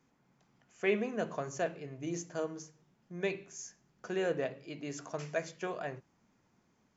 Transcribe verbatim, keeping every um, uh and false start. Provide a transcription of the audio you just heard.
Framing the concept in these terms makes clear that it is contextual and